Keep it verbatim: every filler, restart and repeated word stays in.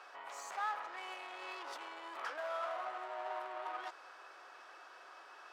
Softly you close.